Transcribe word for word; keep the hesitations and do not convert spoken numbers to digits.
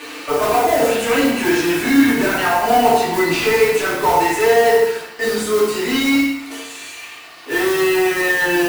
Par rapport au featuring que j'ai vu dernièrement, Thibaut InShape, John Cordezet, Enzo Thierry,